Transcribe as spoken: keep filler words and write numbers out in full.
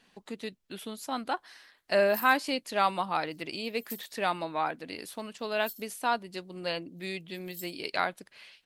kötü sunsan da e, her şey travma halidir. İyi ve kötü travma vardır. E, Sonuç olarak biz sadece bunların büyüdüğümüzde, e, artık